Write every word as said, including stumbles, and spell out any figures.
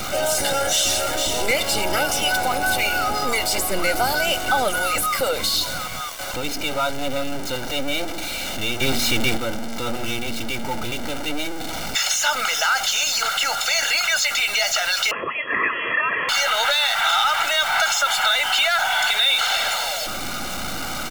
मिर्ची ninety-eight point three, मिर्ची सुनने वाले always खुश। तो इसके बाद में हम चलते हैं रेडियो सिटी पर। तो हम रेडियो सिटी को क्लिक करते हैं, सब मिला के यूट्यूब पे रेडियो सिटी इंडिया चैनल के हो गए। आपने अब तक सब्सक्राइब किया कि नहीं?